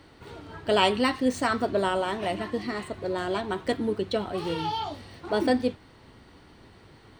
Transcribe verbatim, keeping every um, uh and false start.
cái lại lá cứ sam thật là láng lại lá cứ hai thật là láng mà cất mùi cái cho ở gì bà sân chỉ